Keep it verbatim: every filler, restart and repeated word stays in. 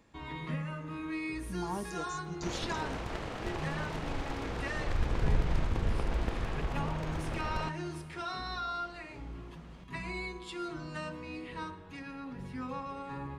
Молодец, детишка.